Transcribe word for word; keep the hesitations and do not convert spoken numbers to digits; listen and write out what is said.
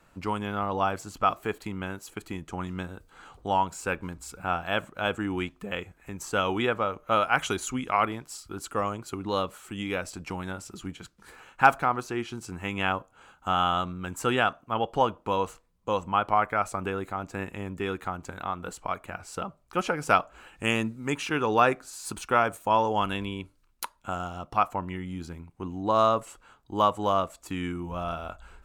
join in our lives. It's about fifteen minutes, fifteen to twenty minute long segments uh, every, every weekday. And so we have a, a actually a sweet audience that's growing. So we'd love for you guys to join us as we just have conversations and hang out. Um, and so, yeah, I will plug both, both my podcast on daily content and daily content on this podcast. So go check us out and make sure to like, subscribe, follow on any uh, platform you're using. Would love, love, love to, uh,